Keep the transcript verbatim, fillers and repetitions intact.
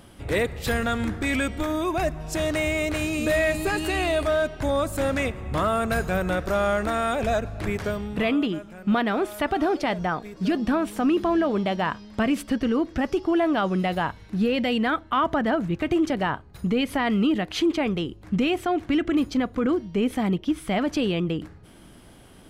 ఏ క్షణం పిలుపు వచ్చనేని దేశ సేవ కోసమే మానధన ప్రాణాలర్పితం. రండి మనం శపథం చేద్దాం. యుద్ధం సమీపంలో ఉండగా, పరిస్థితులు ప్రతికూలంగా ఉండగా, ఏదైనా ఆపద వికటించగా దేశాన్ని రక్షించండి. దేశం పిలుపునిచ్చినప్పుడు దేశానికి సేవ చేయండి.